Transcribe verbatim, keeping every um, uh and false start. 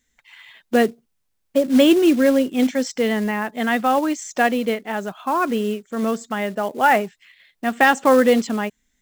But it made me really interested in that, and I've always studied it as a hobby for most of my adult life. Now fast forward into my